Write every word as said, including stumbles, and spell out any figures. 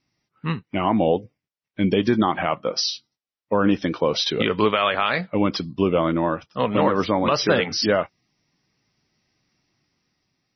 Hmm. Now I'm old, and they did not have this or anything close to it. You go to Blue Valley High? I went to Blue Valley North. Oh, North. There was only Mustangs. Two. Yeah.